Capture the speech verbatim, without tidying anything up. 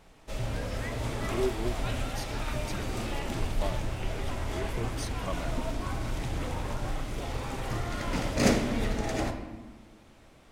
Come out.